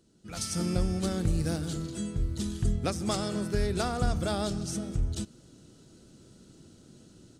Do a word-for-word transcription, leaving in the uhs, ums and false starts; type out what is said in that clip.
Plazan la humanidad, las manos de la labranza.